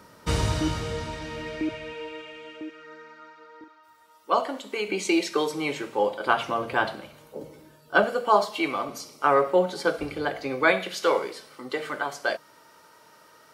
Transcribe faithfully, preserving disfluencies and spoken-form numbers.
Welcome to B B C Schools News Report at Ashmole Academy. Over the past few months, our reporters have been collecting a range of stories from different aspects